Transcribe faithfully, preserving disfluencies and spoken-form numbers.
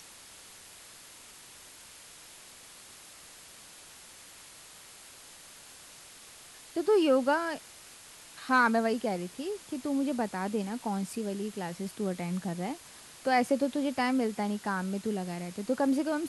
तो तू योगा हाँ, मैं वही कह रही थी कि तू मुझे बता देना कौन सी वाली क्लासेस तू अटेंड कर रहा है। तो ऐसे तो तुझे टाइम मिलता नहीं, काम में तू लगा रहता है, तो कम से कम